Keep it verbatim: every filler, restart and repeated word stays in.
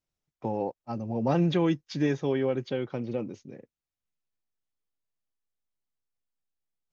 こう、あの、もう満場一致でそう言われちゃう感じなんですね。